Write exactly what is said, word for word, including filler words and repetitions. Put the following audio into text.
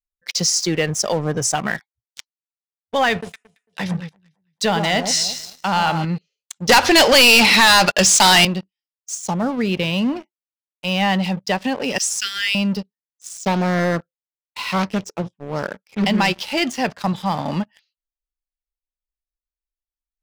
to students over the summer? Well, I've, I've done it. Um, definitely have assigned summer reading and have definitely assigned summer packets of work. Mm-hmm. And my kids have come home